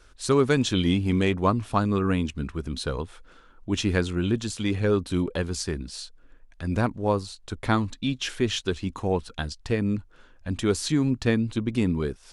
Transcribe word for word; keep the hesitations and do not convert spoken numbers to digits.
So eventually he made one final arrangement with himself, which he has religiously held to ever since, and that was to count each fish that he caught as ten, and to assume ten to begin with.